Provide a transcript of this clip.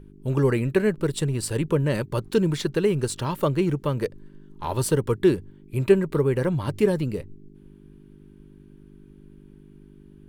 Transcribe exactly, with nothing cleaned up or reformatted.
உங்களோட இன்டர்நெட் பிரச்சனைய சரிபண்ண பத்து நிமிஷத்துல எங்க ஸ்டாஃப் அங்க இருப்பாங்க. அவசரப்பட்டு இன்டர்நெட் புரோவைடர மாத்திராதீங்க.